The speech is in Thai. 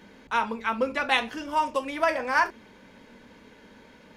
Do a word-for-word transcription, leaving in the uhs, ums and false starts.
อ่ะมึงอ่ะมึงจะแบ่งครึ่งห้องตรงนี้ว่าอย่างนั้น